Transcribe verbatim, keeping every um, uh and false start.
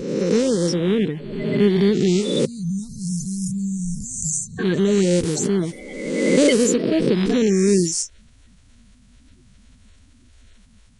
Surrender. Not knowing it yourself. It was a quick and cunning ruse.